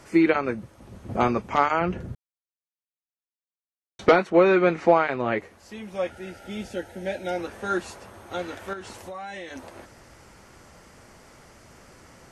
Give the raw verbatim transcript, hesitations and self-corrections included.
feet on the on the pond. Spence, what have they been flying like? Seems like these geese are committing on the first on the first fly in.